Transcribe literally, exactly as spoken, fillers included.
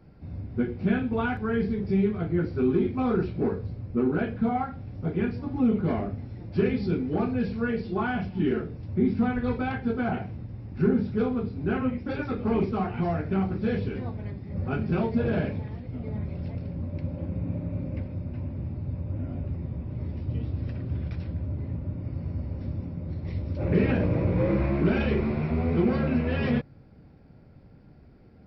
The Ken Black Racing Team against Elite Motorsports. The red car against the blue car. Jason won this race last year. He's trying to go back to back. Drew Skillman's never been in a pro stock car in competition until today. In, ready, the word of the day.